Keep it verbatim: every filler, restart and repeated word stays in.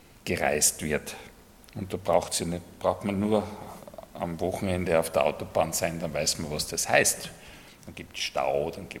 gereist wird. Und da braucht, sie nicht, braucht man nur am Wochenende auf der Autobahn sein, dann weiß man, was das heißt. Dann gibt es Stau, dann gibt